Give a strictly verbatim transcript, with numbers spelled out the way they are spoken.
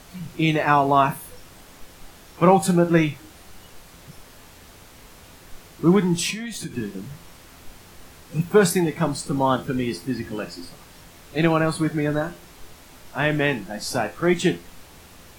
in our life. But ultimately, we wouldn't choose to do them. The first thing that comes to mind for me is physical exercise. Anyone else with me on that? Amen, they say. Preach it.